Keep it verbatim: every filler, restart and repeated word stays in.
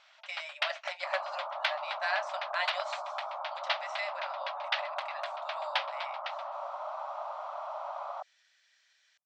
que igual estáis viajando a otro planeta, son años, muchas veces, bueno, esperemos que en el futuro